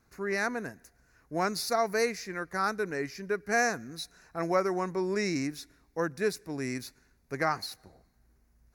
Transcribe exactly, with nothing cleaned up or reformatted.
preeminent. One's salvation or condemnation depends on whether one believes or disbelieves the gospel.